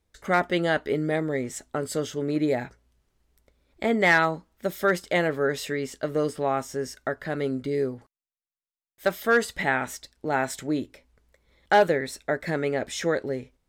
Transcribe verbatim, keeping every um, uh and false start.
cropping up in memories on social media. And now, the first anniversaries of those losses are coming due. The first passed last week. Others are coming up shortly,